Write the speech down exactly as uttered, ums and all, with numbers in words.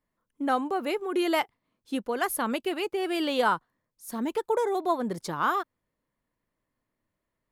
நம்பவே முடியல! இப்போல்லாம் சமைக்கவே தேவையில்லையா? சமைக்க கூட ரோபோ வந்துருச்சா?